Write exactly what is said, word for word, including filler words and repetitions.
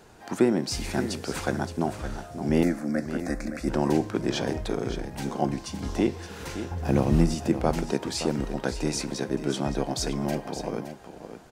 Vous pouvez, même s'il fait un petit peu frais maintenant, mais vous mettre peut-être les pieds dans l'eau peut déjà être d'une grande utilité. Alors n'hésitez pas peut-être aussi à me contacter si vous avez besoin de renseignements pour